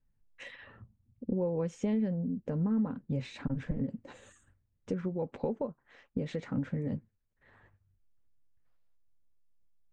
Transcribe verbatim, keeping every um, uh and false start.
我我先生的妈妈也是长春人，就是我婆婆也是长春人。